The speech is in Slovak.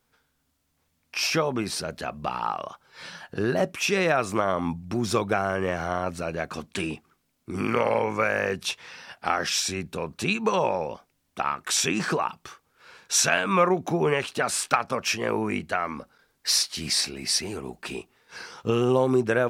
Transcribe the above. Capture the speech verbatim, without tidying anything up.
Čo by sa ťa bál? Lepšie ja znám buzogáne hádzať ako ty. No veď, až si to ty bol, tak si chlap. Sem ruku, nech ťa statočne uvítam. Stisli si ruky. Lomy drevo